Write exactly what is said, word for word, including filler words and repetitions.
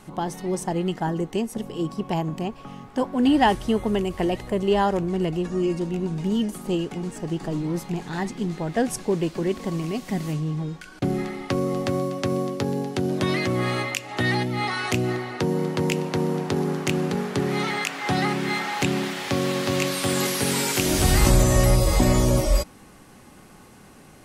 पास वो सारे निकाल देते हैं, सिर्फ एक ही पहनते हैं। तो उन्हीं राखियों को मैंने कलेक्ट कर लिया और उनमें लगे हुए जो भी बीड्स थे उन सभी का यूज़ मैं आज इन बॉटल्स को डेकोरेट करने में कर रही हूँ।